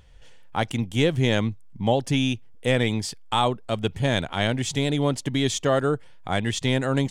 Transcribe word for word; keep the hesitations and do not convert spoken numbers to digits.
I can give him multi innings out of the pen. I understand he wants to be a starter. I understand earning